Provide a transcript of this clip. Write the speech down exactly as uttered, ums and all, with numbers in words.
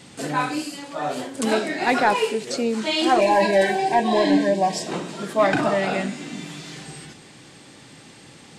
I got fifteen. I had a lot of hair. I had more than her last time before I cut it again.